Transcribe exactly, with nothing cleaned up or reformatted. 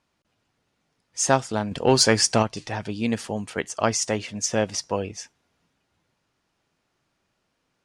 Southland also started to have a uniform for its ice station service boys.